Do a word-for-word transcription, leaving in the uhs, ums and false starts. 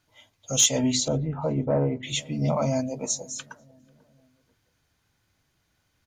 تا شبیه سازیهایی برای پیشبینی آینده بسازیم.